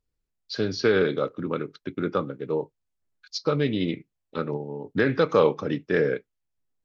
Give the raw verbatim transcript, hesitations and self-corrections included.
先生が車で送ってくれたんだけど、二日目に、あの、レンタカーを借りて、